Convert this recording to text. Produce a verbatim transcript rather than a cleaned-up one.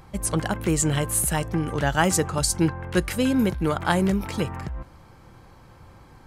und Abwesenheitszeiten oder Reisekosten bequem mit nur einem Klick.